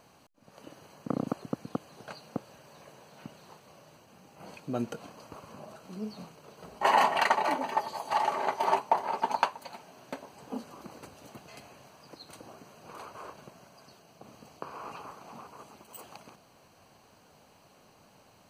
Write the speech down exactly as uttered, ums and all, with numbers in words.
ಬಂತು.